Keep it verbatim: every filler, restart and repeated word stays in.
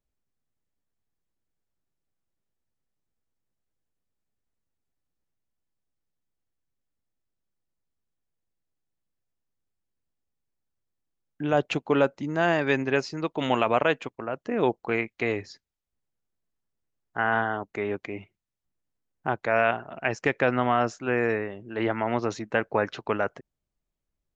¿La chocolatina eh, vendría siendo como la barra de chocolate o qué, qué es? Ah, ok, ok. Acá, es que acá nomás le, le llamamos así tal cual chocolate.